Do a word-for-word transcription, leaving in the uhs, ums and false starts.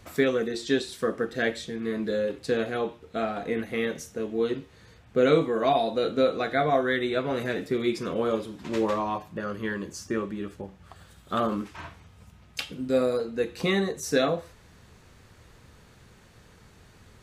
feel it. It's just for protection and to, to help uh, enhance the wood. But overall, the, the like I've already, I've only had it two weeks and the oils wore off down here and it's still beautiful. Um, the, the Ken itself,